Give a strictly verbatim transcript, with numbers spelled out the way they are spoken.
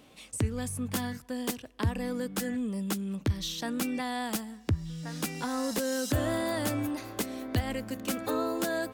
Сыйласын тағдыр арылы күнін қашанда. Ал бүгін бәрі күткен олы